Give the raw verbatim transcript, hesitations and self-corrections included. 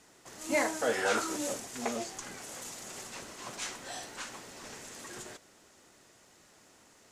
Here. Probably rice or something. Who knows?